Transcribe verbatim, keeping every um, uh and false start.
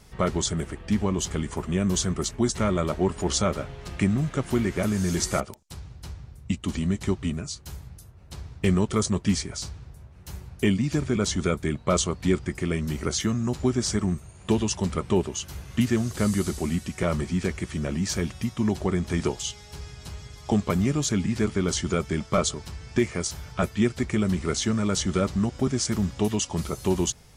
pagos en efectivo a los californianos en respuesta a la labor forzada, que nunca fue legal en el estado. ¿Y tú dime qué opinas? En otras noticias, el líder de la ciudad de El Paso advierte que la inmigración no puede ser un todos contra todos, pide un cambio de política a medida que finaliza el título cuarenta y dos. Compañeros, el líder de la ciudad de El Paso, Texas, advierte que la migración a la ciudad no puede ser un todos contra todos,